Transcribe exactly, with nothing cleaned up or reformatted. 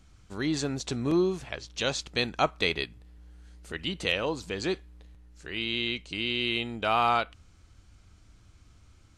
Reasons to Move has just been updated. For details, visit freaking dot com.